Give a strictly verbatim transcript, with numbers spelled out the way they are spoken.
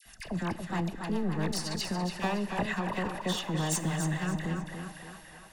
I don't find any words to tell fully quite how grateful she was and how happy.